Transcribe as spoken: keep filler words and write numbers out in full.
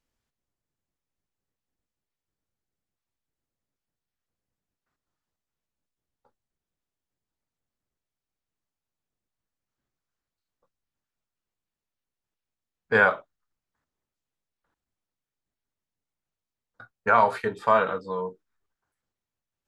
Ja, ja, auf jeden Fall. Also